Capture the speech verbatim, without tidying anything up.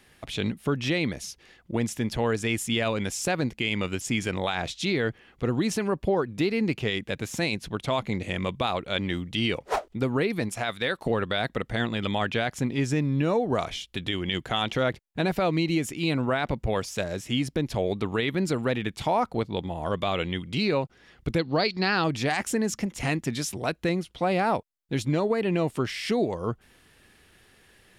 option for Jameis. Winston tore his A C L in the seventh game of the season last year, but a recent report did indicate that the Saints were talking to him about a new deal. The Ravens have their quarterback, but apparently Lamar Jackson is in no rush to do a new contract. N F L Media's Ian Rappaport says he's been told the Ravens are ready to talk with Lamar about a new deal, but that right now Jackson is content to just let things play out. There's no way to know for sure,